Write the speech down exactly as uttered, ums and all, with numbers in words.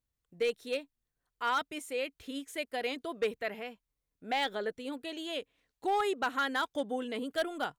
دیکھیے، آپ اسے ٹھیک سے کریں تو بہتر ہے۔ میں غلطیوں کے لیے کوئی بہانہ قبول نہیں کروں گا۔